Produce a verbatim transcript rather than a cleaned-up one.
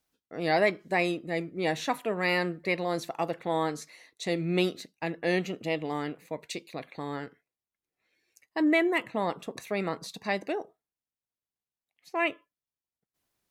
you know, they, they, they you know, shuffle around deadlines for other clients to meet an urgent deadline for a particular client. And then that client took three months to pay the bill. It's like,